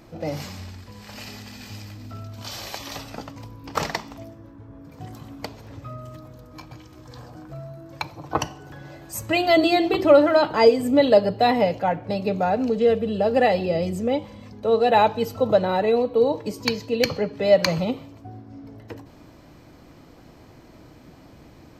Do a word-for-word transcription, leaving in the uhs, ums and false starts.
네. Spring onion भी थोड़ा थोड़ा आईज में लगता है काटने के बाद, मुझे अभी लग रहा है ये आईज में, तो अगर आप इसको बना रहे हो तो इस चीज के लिए प्रिपेयर रहें।